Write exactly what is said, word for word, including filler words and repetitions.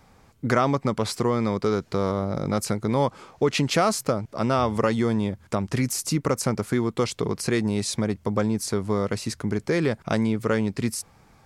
грамотно построена вот эта э, наценка. Но очень часто она в районе там, тридцать процентов, и вот то, что вот среднее, если смотреть по больнице в российском ритейле, они в районе тридцать